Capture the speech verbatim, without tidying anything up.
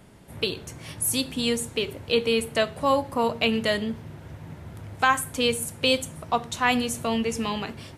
speed. C P U speed. It is the quote-quote and the fastest speed of Chinese phone this moment.